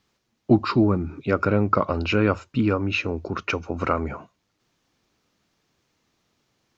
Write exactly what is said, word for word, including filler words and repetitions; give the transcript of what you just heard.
"Uczułem, jak ręka Andrzeja wpija mi się kurczowo w ramię."